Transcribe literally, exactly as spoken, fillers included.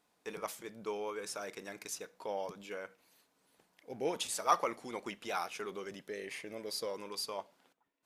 delle raffreddore, sai, che neanche si accorge. O boh, ci sarà qualcuno a cui piace l'odore di pesce, non lo so, non lo so.